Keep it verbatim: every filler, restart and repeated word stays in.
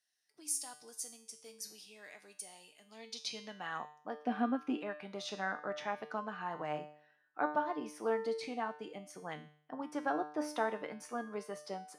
We stop listening to things we hear every day and learn to tune them out, like the hum of the air conditioner or traffic on the highway. Our bodies learn to tune out the insulin, and we develop the start of insulin resistance